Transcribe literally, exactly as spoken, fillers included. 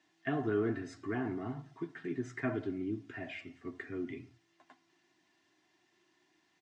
Aldo and his grandma quickly discovered a new passion for coding.